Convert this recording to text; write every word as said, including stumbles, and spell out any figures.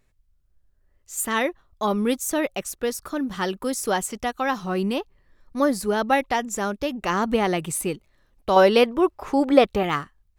Sir Amritsar এক্সপ্ৰেছখন ভালকৈ চোৱা চিতা কৰা হয়নে? মই যোৱাবাৰ তাত যাওঁতে গা বেয়া লাগিছিল। টয়লেটবোৰ খুব লেতেৰা।